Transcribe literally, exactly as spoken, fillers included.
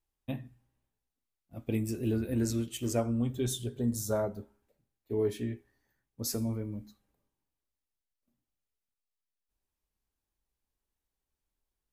né? Aprendiz... Eles, eles utilizavam muito isso de aprendizado, que hoje você não vê muito.